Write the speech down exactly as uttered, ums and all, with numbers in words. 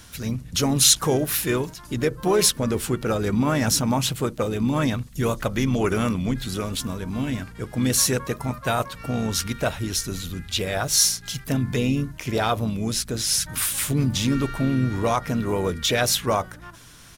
John Schofield. E depois, quando eu fui para a Alemanha, essa mostra foi para a Alemanha, e eu acabei morando muitos anos na Alemanha, eu comecei a ter contato com os guitarristas do jazz, que também criavam músicas fundindo com rock and roll, jazz rock.